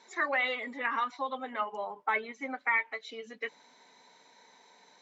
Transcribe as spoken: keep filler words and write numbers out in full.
her way into the household of a noble by using the fact that she is a dis-